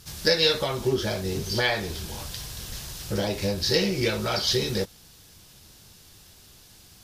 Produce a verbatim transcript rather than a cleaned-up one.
then your conclusion is man is born. But I can say you have not seen a